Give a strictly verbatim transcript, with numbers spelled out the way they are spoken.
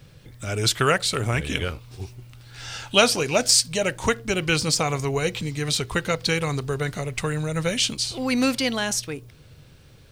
That is correct, sir. Thank there you. you go. Leslie, let's get a quick bit of business out of the way. Can you give us a quick update on the Burbank Auditorium renovations? We moved in last week.